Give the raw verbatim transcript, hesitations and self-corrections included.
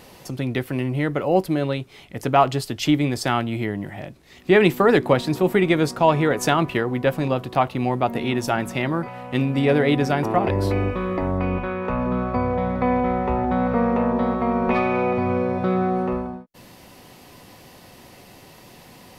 something different in here, but ultimately it's about just achieving the sound you hear in your head. If you have any further questions, feel free to give us a call here at SoundPure. We'd definitely love to talk to you more about the A-Designs hammer and the other A-Designs products.